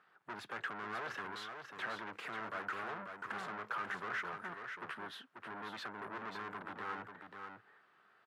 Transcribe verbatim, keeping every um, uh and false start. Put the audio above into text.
with respect to, among other things, targeted killing by drone, which was somewhat controversial, which was which was maybe something that wouldn't have been able to be done